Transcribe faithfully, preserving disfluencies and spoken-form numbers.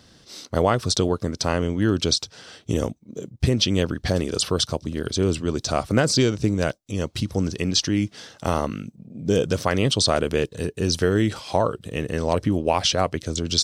My wife was still working at the time, and we were just, you know, pinching every penny those first couple of years. It was really tough. And that's the other thing that, you know, people in the industry, um, the, the financial side of it is very hard. And, and a lot of people wash out because they're just,